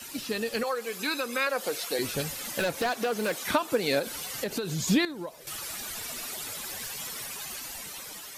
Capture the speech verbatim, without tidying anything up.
in order to do the manifestation, and if that doesn't accompany it, it's a zero.